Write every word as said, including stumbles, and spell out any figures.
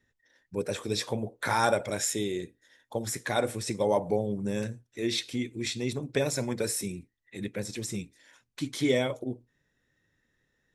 Botar as coisas como cara para ser, como se cara fosse igual a bom, né? Eu acho que o chinês não pensa muito assim. Ele pensa tipo assim, o que que é o